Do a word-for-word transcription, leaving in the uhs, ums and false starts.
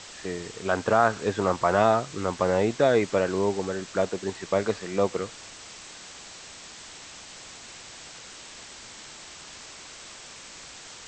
Se, la entrada es una empanada, una empanadita, y para luego comer el plato principal, que es el locro.